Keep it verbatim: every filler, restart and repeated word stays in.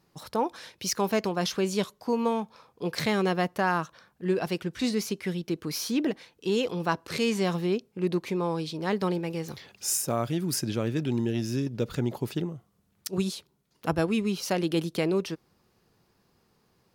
important, puisqu'en fait, on va choisir comment on crée un avatar le, avec le plus de sécurité possible et on va préserver le document original dans les magasins. Ça arrive ou c'est déjà arrivé de numériser d'après microfilm ? Oui. Ah bah oui, oui, ça, les gallicanotes, je...